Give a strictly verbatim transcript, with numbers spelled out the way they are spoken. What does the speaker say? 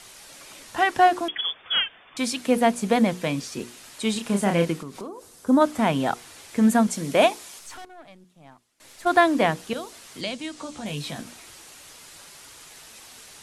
팔팔공 주식회사 지벤에프엔씨, 주식회사 레드구구, 금호타이어, 금성침대, 천호앤케어, 초당대학교, 레뷰코퍼레이션.